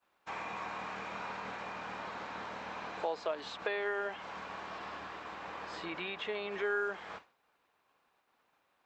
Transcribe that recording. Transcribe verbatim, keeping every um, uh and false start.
Full size spare, C D changer.